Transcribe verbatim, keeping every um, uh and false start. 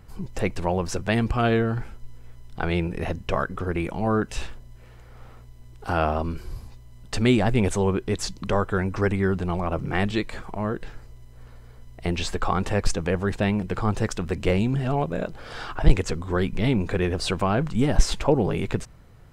take the role of as a vampire. I mean, it had dark, gritty art. Um, to me, I think it's a little bit, it's darker and grittier than a lot of Magic art. And just the context of everything, the context of the game and all of that. I think it's a great game. Could it have survived? Yes, totally. It could.